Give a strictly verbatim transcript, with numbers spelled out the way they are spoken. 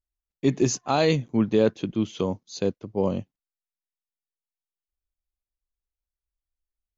"It is I who dare to do so," said the boy.